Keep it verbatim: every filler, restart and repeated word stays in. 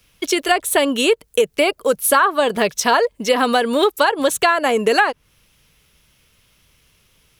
चलचित्रक सङ्गीत एतेक उत्साहवर्धक छल जे हमर मुँह पर मुस्कान आनि देलक।